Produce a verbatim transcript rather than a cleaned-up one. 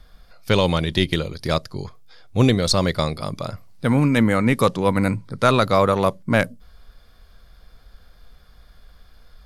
Velomani digilöilyt jatkuu. Mun nimi on Sami Kankaanpää. Ja mun nimi on Niko Tuominen. Ja tällä kaudella me